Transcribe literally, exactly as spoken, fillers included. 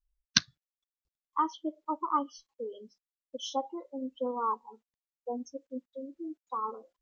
As with other ice creams, the sugar in gelato lends it a distinct sour.